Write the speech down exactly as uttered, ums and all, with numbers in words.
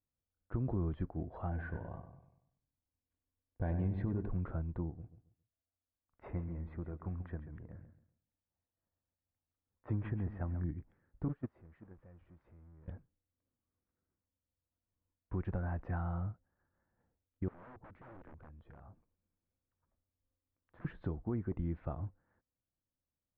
中国有句古话说，百年修得同船渡，千年修得共枕眠。今生的相遇都是前世的再续前缘。不知道大家有没有过这样一种感觉啊，就是走过一个地方，